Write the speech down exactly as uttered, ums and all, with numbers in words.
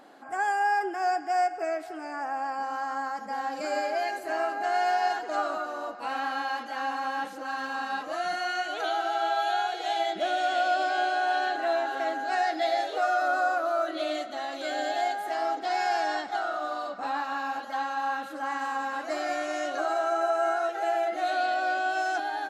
दानद कृष्ण एक शब्द तो पादा श्लाघ